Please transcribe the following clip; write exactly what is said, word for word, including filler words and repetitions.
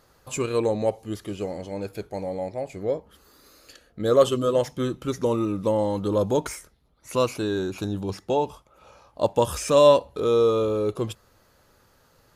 naturel en moi puisque j'en j'en ai fait pendant longtemps, tu vois. Mais là, je mélange plus, plus dans, le- dans de la boxe. Ça, c'est c'est niveau sport. À part ça, euh, comme